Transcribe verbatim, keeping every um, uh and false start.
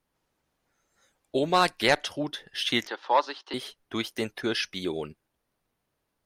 Oma Gertrud schielte vorsichtig durch den Türspion.